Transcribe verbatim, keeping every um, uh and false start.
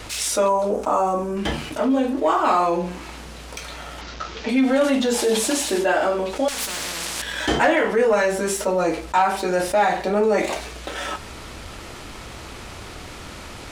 So um, I'm like, wow. He really just insisted that I'm a porn star. I didn't realize this till like after the fact, and I'm like,